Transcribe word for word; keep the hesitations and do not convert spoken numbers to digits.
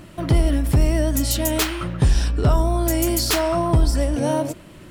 Didn't feel the shame. Lonely souls, they love